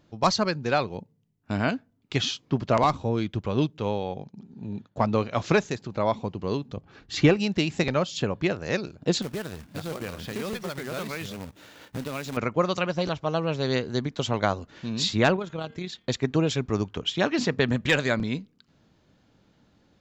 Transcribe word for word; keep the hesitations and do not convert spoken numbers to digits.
vas a vender algo, ajá, que es tu trabajo y tu producto, cuando ofreces tu trabajo o tu producto, si alguien te dice que no, se lo pierde él. Él se lo pierde. Él se lo pierde. O sea, sí, yo sí, tengo clarísimo. Yo tengo clarísimo. Me recuerdo otra vez ahí las palabras de, de Víctor Salgado. Mm-hmm. Si algo es gratis, es que tú eres el producto. Si alguien se me pierde a mí,